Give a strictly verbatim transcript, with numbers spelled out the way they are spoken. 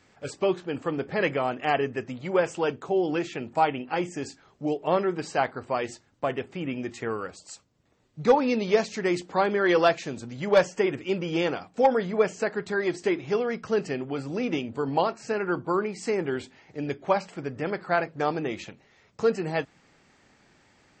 A spokesman from the Pentagon added that the U S-led coalition fighting ISIS will honor the sacrifice by defeating the terrorists. Going into yesterday's primary elections in the U S state of Indiana, former U S Secretary of State Hillary Clinton was leading Vermont Senator Bernie Sanders in the quest for the Democratic nomination. Clinton had